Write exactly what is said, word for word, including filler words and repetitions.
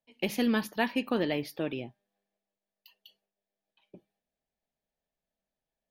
Es el más trágico de la historia.